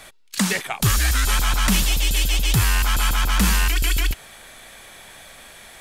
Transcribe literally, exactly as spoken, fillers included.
Neck up.